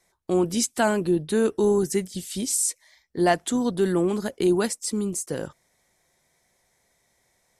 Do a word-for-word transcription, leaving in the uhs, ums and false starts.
On distingue deux hauts édifices, la Tour de Londres et Westminster.